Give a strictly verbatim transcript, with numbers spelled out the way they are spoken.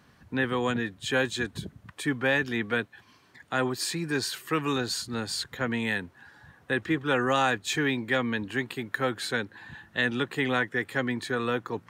never want to judge it too badly, but I would see this frivolousness coming in, that people arrive chewing gum and drinking Cokes and, and looking like they're coming to a local